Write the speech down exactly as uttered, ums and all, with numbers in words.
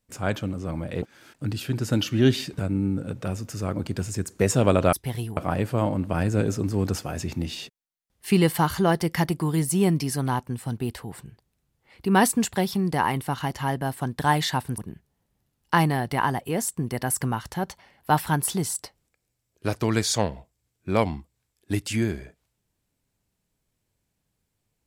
Zeit schon, also sagen wir, ey. Und ich finde es dann schwierig, dann da sozusagen, okay, das ist jetzt besser, weil er da reifer und weiser ist und so, das weiß ich nicht. Viele Fachleute kategorisieren die Sonaten von Beethoven. Die meisten sprechen der Einfachheit halber von drei Schaffenden. Einer der allerersten, der das gemacht hat, war Franz Liszt. L'adolescent, l'homme, les dieux.